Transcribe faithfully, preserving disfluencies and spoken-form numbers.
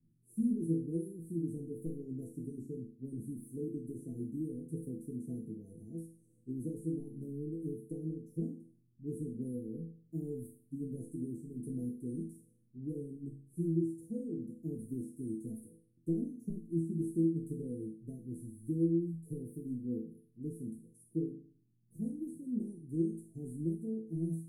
He was aware he was under federal investigation when he floated this idea to folks inside the White House. It was also not known if Donald Trump was aware of the investigation into Matt Gaetz when he was told of this Gaetz effort. Donald Trump issued a statement today that was very carefully worded. Listen to this. Quote, Congressman Matt Gaetz has never asked